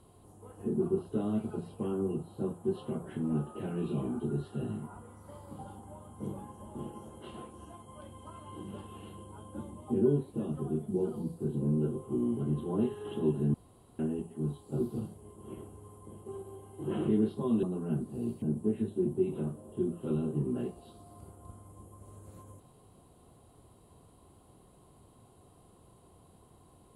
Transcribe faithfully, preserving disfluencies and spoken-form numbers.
It was the start of a spiral of self-destruction that carries on to this day. It all started at Walton Prison in Liverpool when his wife told him marriage was over. He responded on the rampage and viciously beat up two fellow inmates.